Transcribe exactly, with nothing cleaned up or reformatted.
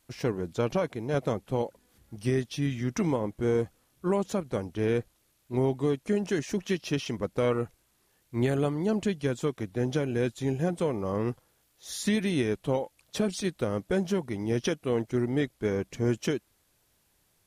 sherwe jataki netan to gechi yutumampe lotsabdande ngogo kyonjo shukje cheshin batar nyalam nyamte gyazo ke denja le jin lenzo nang Syria to chapsi tan penjo ke nyeche ton kurmik pe theche